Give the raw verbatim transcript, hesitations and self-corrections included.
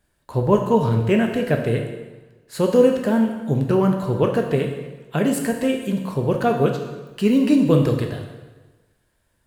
ᱠᱷᱚᱵᱚᱨ ᱠᱚ ᱦᱟᱱᱛᱮ ᱱᱟᱛᱮ ᱠᱟᱛᱮ ᱥᱚᱫᱚᱨᱮᱫ ᱠᱟᱱ ᱩᱢᱴᱟᱹᱣᱟᱱ ᱠᱷᱚᱵᱚᱨ ᱠᱟᱛᱮ ᱟᱹᱲᱤᱥ ᱠᱟᱛᱮ ᱤᱧ ᱠᱷᱚᱵᱚᱨ ᱠᱟᱜᱚᱡᱽ ᱠᱤᱨᱤᱧ ᱜᱤᱧ ᱵᱚᱱᱫᱚ ᱠᱮᱫᱟ ᱾